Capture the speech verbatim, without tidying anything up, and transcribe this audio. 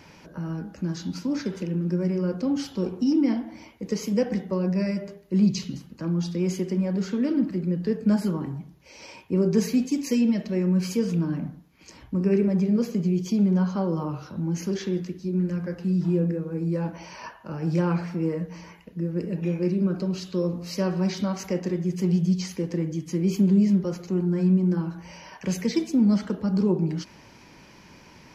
к нашим слушателям и говорила о том, что имя – это всегда предполагает личность, потому что если это неодушевленный предмет, то это название. И вот «да светится имя Твое» мы все знаем. Мы говорим о девяноста девяти именах Аллаха. Мы слышали такие имена, как Иегова, Я, Яхве. Говорим о том, что вся вайшнавская традиция, ведическая традиция, весь индуизм построен на именах. Расскажите немножко подробнее.